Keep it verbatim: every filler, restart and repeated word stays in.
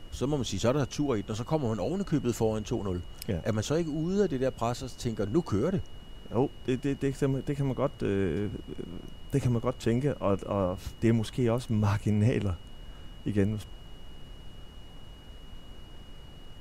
så må man sige, så er der tur i den, og så kommer man ovenikøbet foran to nul. Ja. Er man så ikke ude af det der pres, og tænker, nu kører det? Jo, det, det, det, det, kan man godt, øh, det kan man godt tænke, og, og det er måske også marginaler igen.